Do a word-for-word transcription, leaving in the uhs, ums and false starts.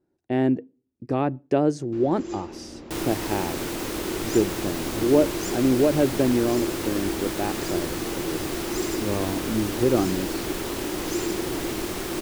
And God does want us to have good things. What I mean, what has been your own experience with that side of it? Well, you hit on this.